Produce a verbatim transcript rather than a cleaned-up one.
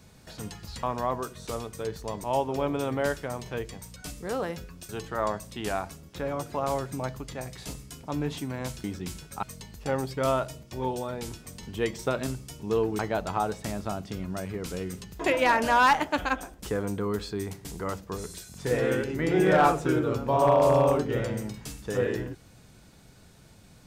John Roberts, seventh Base Lumber. All the women in America I'm taking. Really? J. Trower, T I J R Flowers, Michael Jackson. I miss you, man. Easy. Cameron Scott, Lil Wayne. Jake Sutton, Lil I got the hottest hands-on team right here, baby. Yeah, not. Kevin Dorsey, Garth Brooks. Take me out to the ball game. Take